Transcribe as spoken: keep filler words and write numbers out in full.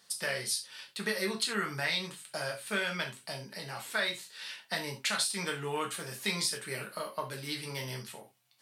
days, to be able to remain uh, firm and, and in our faith and in trusting the Lord for the things that we are, are believing in Him for.